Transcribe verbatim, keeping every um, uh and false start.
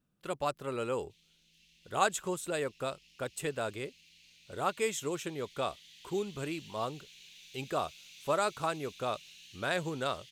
ఇతర పాత్రలలో రాజ్ ఖోస్లా యొక్క కచ్చే ధాగే, రాకేశ్ రోషన్ యొక్క ఖూన్ భరీ మాంగ్, ఇంకా ఫరా ఖాన్ యొక్క మై హూ నా.